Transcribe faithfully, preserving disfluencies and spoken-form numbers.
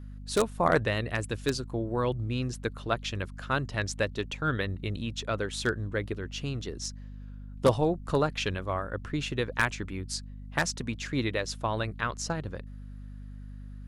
So far then as the physical world means the collection of contents that determine in each other certain regular changes, the whole collection of our appreciative attributes has to be treated as falling outside of it.